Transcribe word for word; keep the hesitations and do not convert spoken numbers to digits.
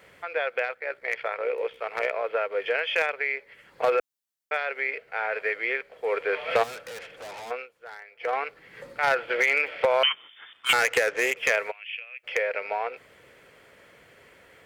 من در برخی از محورهای استانهای آذربایجان شرقی، آذربایجان غربی، اردبیل، کردستان، اصفهان، زنجان، قزوین، فارس، مرکزی، کرمانشاه، کرمان